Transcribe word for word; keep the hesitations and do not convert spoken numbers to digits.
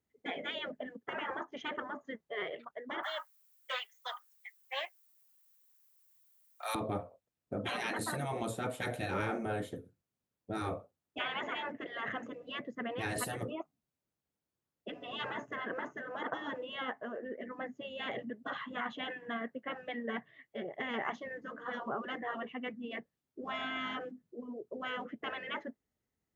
زي المجتمع المصري شايف المصري المرأة زي بالظبط فاهم؟ اه طب يعني السينما المصرية بشكل عام انا شايف اه يعني مثلا في الخمسينيات والسبعينات يعني والحاجات السينما دي ان هي مثل مثل المرأة ان هي الرومانسية اللي بتضحي عشان تكمل عشان زوجها واولادها والحاجات ديت و... و... وفي الثمانينات